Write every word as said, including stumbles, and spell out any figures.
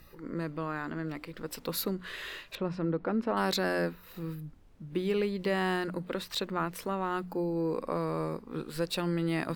mi bylo, já nevím, nějakých dvacet osm. Šla jsem do kanceláře v bílý den, uprostřed Václaváku, uh, začal mě